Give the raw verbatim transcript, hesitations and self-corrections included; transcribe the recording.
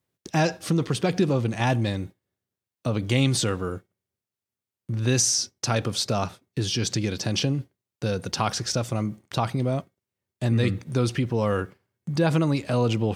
at, from the perspective of an admin of a game server, this type of stuff is just to get attention. The the toxic stuff that I'm talking about, and they mm-hmm. those people are definitely eligible